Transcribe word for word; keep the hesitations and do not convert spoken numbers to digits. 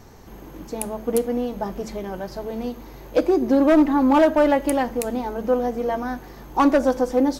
चाहिँ अब कुनै पनि बाँकी छैन होला, सबै नै यति दुर्गम ठाउँ। मलाई पहिला के लाग्थ्यो भने हाम्रो दोलखा जिल्लामा अन्त जस्तो छैन,